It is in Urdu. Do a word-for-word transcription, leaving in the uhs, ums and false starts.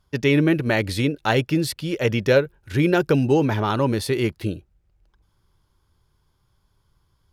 انٹرٹینمنٹ میگزین آئیکنز کی ایڈیٹر رینا کمبو مہمانوں میں سے ایک تھیں۔